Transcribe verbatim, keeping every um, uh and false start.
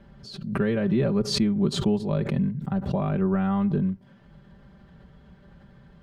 it's a great idea. Let's see what school's like. And I applied around, and